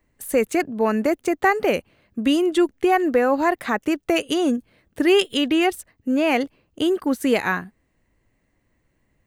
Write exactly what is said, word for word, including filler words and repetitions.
ᱥᱮᱪᱮᱫ ᱵᱚᱱᱫᱮᱡ ᱪᱮᱛᱟᱱ ᱨᱮ ᱵᱤᱱᱼᱡᱩᱠᱛᱤᱭᱟᱱ ᱵᱮᱣᱦᱟᱨ ᱠᱷᱟᱹᱛᱤᱨᱛᱮ ᱤᱧ "ᱛᱷᱨᱤ ᱤᱰᱤᱭᱚᱴᱥ" ᱧᱮᱞ ᱤᱧ ᱠᱩᱥᱤᱭᱟᱜᱼᱟ ᱾